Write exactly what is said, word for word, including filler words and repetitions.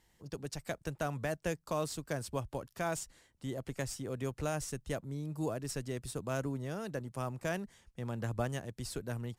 untuk bercakap tentang Better Call Sukan, sebuah podcast di aplikasi Audio Plus. Setiap minggu ada saja episod barunya dan difahamkan memang dah banyak episod dah mereka